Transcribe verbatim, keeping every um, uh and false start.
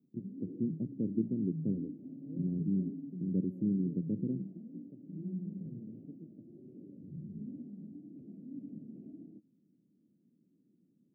تقسيم أكتر جدا للطلبة، المعيدين المدرسين والدكاترة.